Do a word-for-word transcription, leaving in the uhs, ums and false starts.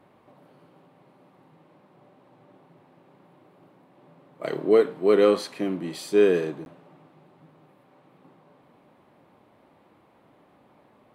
Like, what, what else can be said?